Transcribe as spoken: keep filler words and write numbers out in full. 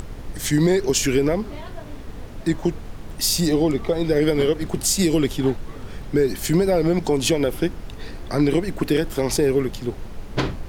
Fumer au Suriname, il coûte six euros le quand il arrive en Europe, il coûte six euros le kilo. Mais fumer dans les mêmes conditions en Afrique, en Europe, il coûterait trente-cinq euros le kilo.